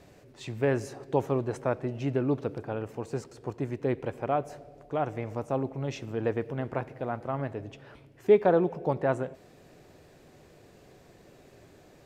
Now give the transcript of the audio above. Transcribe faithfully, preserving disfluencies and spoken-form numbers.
și vezi tot felul de strategii de luptă pe care le folosesc sportivii tăi preferați, clar, vei învăța lucruri noi și le vei pune în practică la antrenamente. Deci fiecare lucru contează.